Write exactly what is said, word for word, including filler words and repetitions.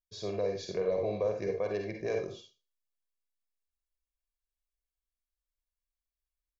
Zure zure lagun bat opari egitea duzu.